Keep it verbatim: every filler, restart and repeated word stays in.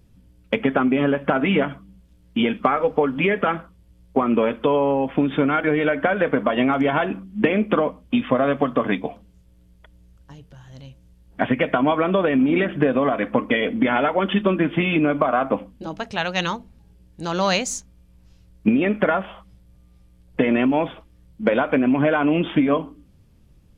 es que también es la estadía y el pago por dieta cuando estos funcionarios y el alcalde pues vayan a viajar dentro y fuera de Puerto Rico. Ay, padre. Así que estamos hablando de miles de dólares, porque viajar a Washington D C no es barato. No, pues claro que no, no lo es. Mientras tenemos, ¿verdad? Tenemos el anuncio